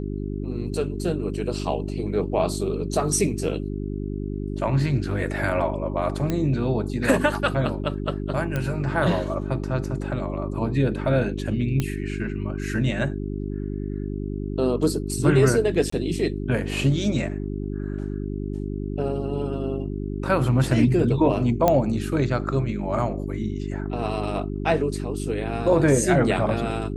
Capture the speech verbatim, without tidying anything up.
嗯，真正我觉得好听的话是张信哲。张信哲也太老了吧！张信哲我记得他有，张信哲真的太老了，他他他太老了。我记得他的成名曲是什么？十年？呃，不是，十年是那个陈奕迅。对，十一年。呃，他有什么成名曲？你给我，你帮我，你说一下歌名，我让我回忆一下。啊、呃，爱如潮水啊，哦对，信仰啊。